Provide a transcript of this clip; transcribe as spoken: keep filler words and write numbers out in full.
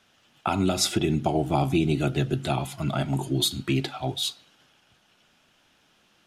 Anlass für den Bau war weniger der Bedarf an einem großen Bethaus.